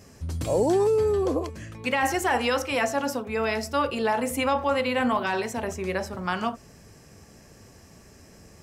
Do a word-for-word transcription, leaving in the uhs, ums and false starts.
Oh. Gracias a Dios que ya se resolvió esto y Larry sí va a poder ir a Nogales a recibir a su hermano.